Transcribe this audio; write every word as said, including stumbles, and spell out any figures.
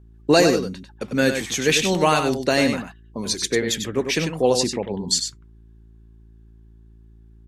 Leyland had merged with traditional rival Daimler and was experiencing production and quality problems.